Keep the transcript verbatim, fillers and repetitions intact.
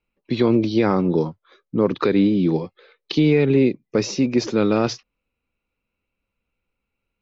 Pjongjango, Nord-Koreio, kie li pasigis la lastajn jarojn.